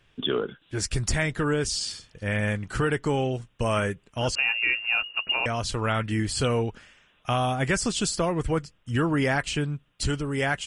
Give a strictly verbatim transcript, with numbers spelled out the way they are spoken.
enjoyed it. Just cantankerous and critical, but also chaos around you. So uh, I guess let's just start with what your reaction to the reaction